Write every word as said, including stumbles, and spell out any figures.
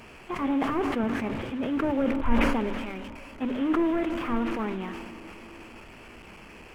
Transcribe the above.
At an outdoor crypt in Inglewood Park Cemetery in Inglewood, California.